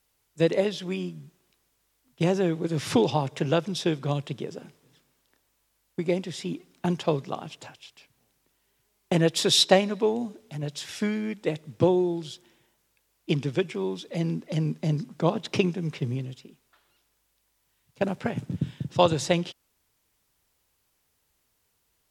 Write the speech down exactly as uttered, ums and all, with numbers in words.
that as we gather with a full heart to love and serve God together, we're going to see untold lives touched. And it's sustainable, and it's food that builds individuals and, and, and God's kingdom community. Can I pray? Father, thank you.